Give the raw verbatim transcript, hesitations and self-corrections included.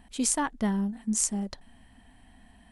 She sat down and said,